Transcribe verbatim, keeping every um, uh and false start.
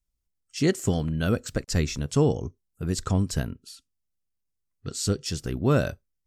She had formed no expectation at all of its contents, but such as they were,